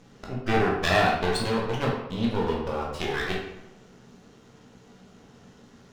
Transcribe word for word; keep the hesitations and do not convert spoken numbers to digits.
good or bad. There's no there's no evil involved here. It,